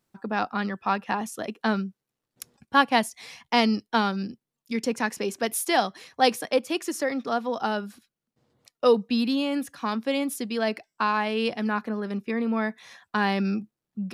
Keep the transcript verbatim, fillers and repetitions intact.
about on your podcast, like um podcast and um your TikTok space, but still, like, so it takes a certain level of obedience, confidence to be like, I am not going to live in fear anymore. I'm